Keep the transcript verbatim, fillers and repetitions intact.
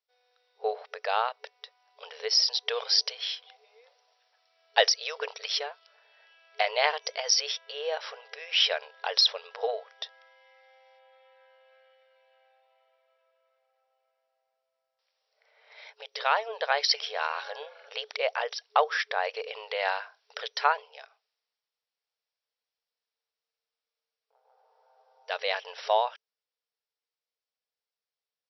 hochbegabt und wissensdurstig. Als Jugendlicher ernährt er sich eher von Büchern als von Brot. Mit dreiunddreißig Jahren lebt er als Aussteiger in der Bretagne. Da werden Fort